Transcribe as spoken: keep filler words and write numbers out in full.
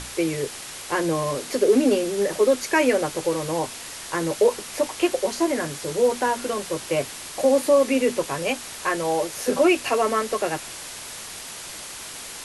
っていう、あの、ちょっと海にほど近いようなところの、あの、お、そこ結構おしゃれなんですよ。ウォーターフロントって、高層ビルとかね、あの、すごいタワマンとかが